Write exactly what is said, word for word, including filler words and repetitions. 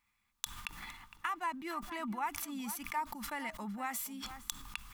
Aba bio kple Boati yi sika ku ƒe le eŋua si.